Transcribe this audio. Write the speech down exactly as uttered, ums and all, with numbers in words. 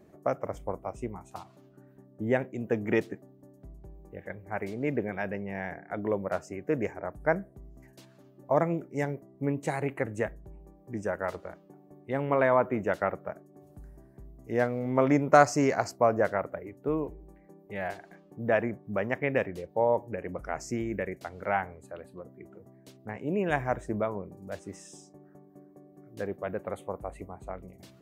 apa, transportasi massal yang integrated. Ya kan, hari ini dengan adanya aglomerasi itu diharapkan orang yang mencari kerja di Jakarta, yang melewati Jakarta, yang melintasi aspal Jakarta itu ya dari banyaknya dari Depok, dari Bekasi, dari Tangerang misalnya seperti itu. Nah, inilah harus dibangun basis daripada transportasi massalnya.